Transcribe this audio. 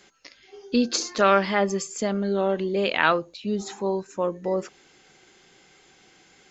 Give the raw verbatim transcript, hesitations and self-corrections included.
Each store has a similar layout, useful for both